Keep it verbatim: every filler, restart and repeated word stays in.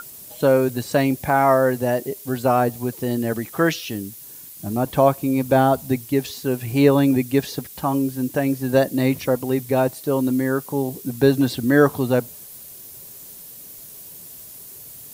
So the same power that it resides within every Christian. I'm not talking about the gifts of healing, the gifts of tongues and things of that nature. I believe God's still in the miracle, the business of miracles. I